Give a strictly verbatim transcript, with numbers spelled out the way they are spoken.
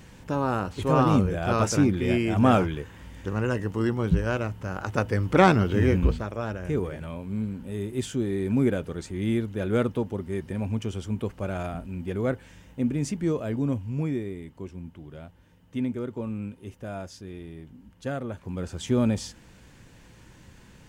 Estaba suave, estaba linda, estaba apacible, amable. De manera que pudimos llegar hasta hasta temprano, llegué, mm, cosas raras. Qué bueno, eh, es eh, muy grato recibir de Alberto porque tenemos muchos asuntos para dialogar. En principio, algunos muy de coyuntura, tienen que ver con estas eh, charlas, conversaciones